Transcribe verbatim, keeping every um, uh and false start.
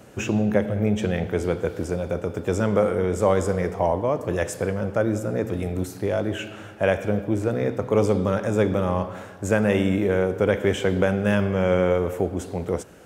A munkáknak nincsen ilyen közvetett üzenete. Tehát, hogyha az ember zajzenét hallgat, vagy experimentális zenét, vagy industriális elektronikus zenét, akkor azokban, ezekben a zenei törekvésekben nem fókuszpontos.